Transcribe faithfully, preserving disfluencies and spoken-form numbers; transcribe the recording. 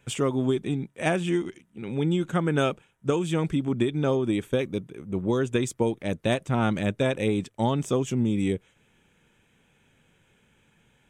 struggle with. And as you, you know, when you're coming up, those young people didn't know the effect that the, the words they spoke at that time, at that age, on social media.